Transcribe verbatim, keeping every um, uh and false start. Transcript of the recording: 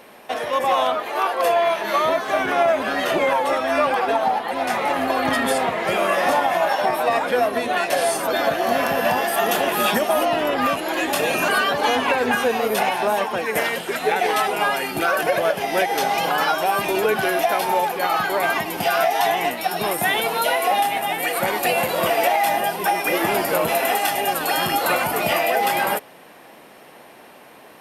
Liquor is coming off y'all breath.